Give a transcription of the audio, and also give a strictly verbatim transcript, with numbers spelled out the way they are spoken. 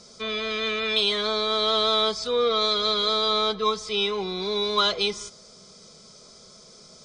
من سندس وإستبرق